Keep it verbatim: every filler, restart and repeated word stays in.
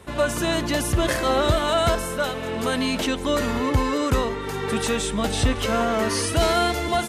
واسه جسم خستم، منی که غرور رو تو چشمات شکستم.